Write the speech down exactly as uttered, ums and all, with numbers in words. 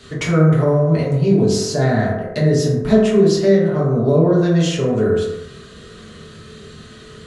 returned home, and he was sad, and his impetuous head hung lower than his shoulders.